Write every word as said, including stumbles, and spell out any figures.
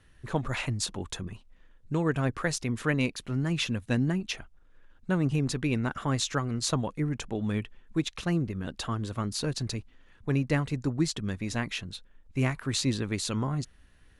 incomprehensible to me, nor had I pressed him for any explanation of their nature, knowing him to be in that high-strung and somewhat irritable mood which claimed him at times of uncertainty, when he doubted the wisdom of his actions, the accuracies of his surmise.